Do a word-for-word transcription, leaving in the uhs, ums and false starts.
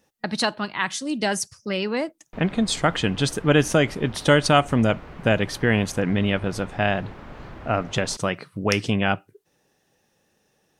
Apichatpong actually does play with. And construction, just but it's like it starts off from that that experience that many of us have had of just like waking up